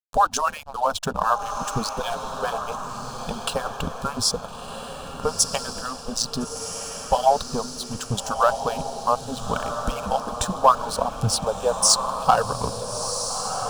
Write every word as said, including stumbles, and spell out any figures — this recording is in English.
Before joining the Western Army, which was then manning, encamped at Brisa, Prince Andrew visited Bald Hills, which was directly on his way, being only two miles off the Smolensk high road.